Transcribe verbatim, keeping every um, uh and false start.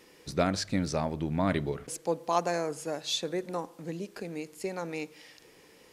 v Gozdarskem zavodu Maribor. Spopadajo z še vedno velikimi cenami.